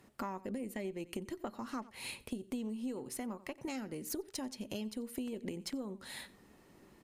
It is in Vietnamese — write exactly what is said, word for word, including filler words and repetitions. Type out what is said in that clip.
có cái bề dày về kiến thức và khoa học thì tìm hiểu xem có cách nào để giúp cho trẻ em châu Phi được đến trường